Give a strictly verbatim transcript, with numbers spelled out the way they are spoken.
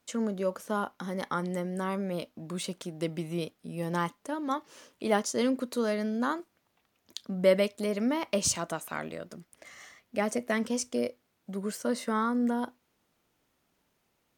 muydu yoksa hani annemler mi bu şekilde bizi yöneltti ama ilaçların kutularından bebeklerime eşya tasarlıyordum. Gerçekten keşke dursa şu anda